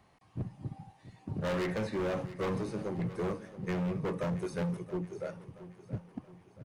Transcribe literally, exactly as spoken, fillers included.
La rica ciudad pronto se convirtió en un importante centro cultural.